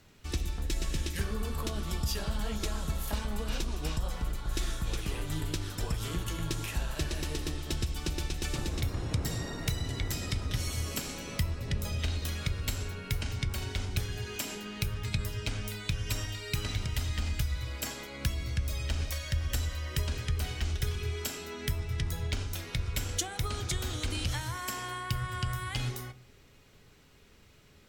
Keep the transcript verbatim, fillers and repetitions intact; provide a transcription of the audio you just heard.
如果你这样反问我，我愿意，我一定